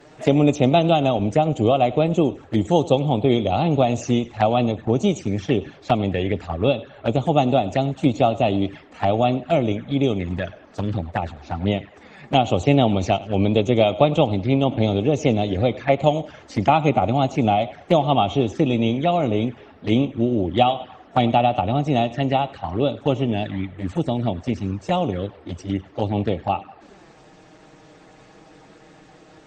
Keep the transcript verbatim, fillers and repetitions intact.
节目的前半段呢，我们将主要来关注吕副总统对于两岸关系、台湾的国际情势上面的一个讨论，而在后半段将聚焦在于台湾二零一六年的总统大选上面。那首先呢，我们想我们的这个观众和听众朋友的热线呢也会开通，请大家可以打电话进来，电话号码是四零零幺二零零五五幺，欢迎大家打电话进来参加讨论，或是呢与吕副总统进行交流以及沟通对话。